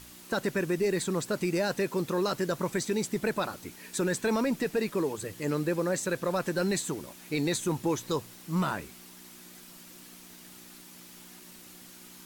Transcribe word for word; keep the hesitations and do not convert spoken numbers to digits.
State per vedere sono state ideate e controllate da professionisti preparati. Sono estremamente pericolose e non devono essere provate da nessuno, in nessun posto, mai.